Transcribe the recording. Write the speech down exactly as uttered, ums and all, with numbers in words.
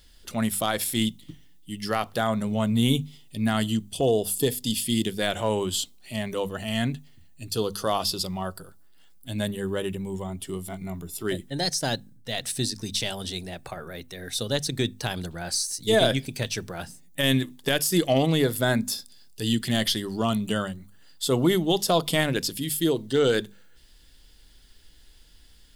twenty-five feet, you drop down to one knee, and now you pull fifty feet of that hose hand over hand until it crosses a marker. And then you're ready to move on to event number three. And that's not that physically challenging, that part right there. So that's a good time to rest. You yeah. Can, you can catch your breath. And that's the only event that you can actually run during. So we will tell candidates, if you feel good,